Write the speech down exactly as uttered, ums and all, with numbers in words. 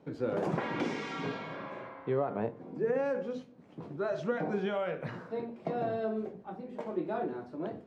Sorry. You right, mate? Yeah, just let's wreck the joint. I think um, I think we should probably go now, Tommy.